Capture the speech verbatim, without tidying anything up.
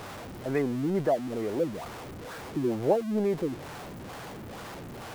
and they need that money to live on. So what you need to